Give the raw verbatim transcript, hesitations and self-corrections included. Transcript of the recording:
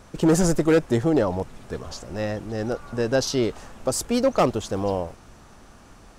決めさせてくれっていうふうには思ってましたね。で、でだしやっぱスピード感としても